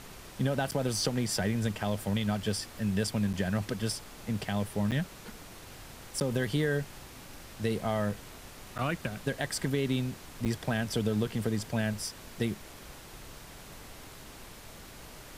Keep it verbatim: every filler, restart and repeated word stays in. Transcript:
You know, that's why there's so many sightings in California, not just in this one in general, but just in California. So they're here. They are... I like that. They're excavating these plants, or they're looking for these plants. They...